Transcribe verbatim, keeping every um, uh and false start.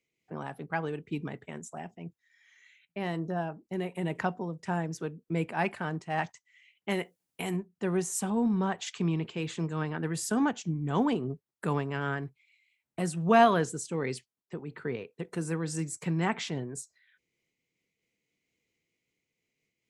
laughing, probably would have peed my pants laughing. And, uh, and, a, and a couple of times would make eye contact. And, and there was so much communication going on. There was so much knowing going on, as well as the stories that we create, because there was these connections.